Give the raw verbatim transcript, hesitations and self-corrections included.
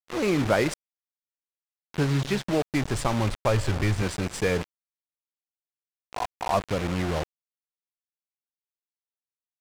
invasive, because he's just walked into someone's place of business and said, I've got a new role.